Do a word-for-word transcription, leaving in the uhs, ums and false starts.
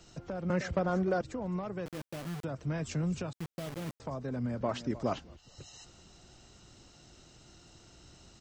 Şübhələnirlər ki, onlar vəziyyətlərini düzəltmək üçün casuslardan istifadə eləməyə başlayıblar.